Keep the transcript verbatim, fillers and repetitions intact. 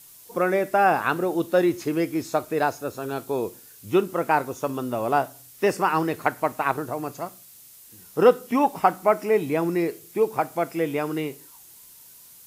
प्रणेता हाम्रो उत्तरी छिमेकी शक्ति राष्ट्रसँगको जुन प्रकारको सम्बन्ध होला त्यसमा आउने खटपट त आफ्नो ठाउँमा छ र त्यो खटपटले ल्याउने त्यो खटपटले ल्याउने